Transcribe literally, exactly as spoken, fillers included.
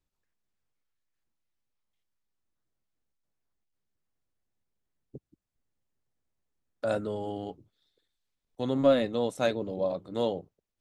あの、この前の最後のワークの、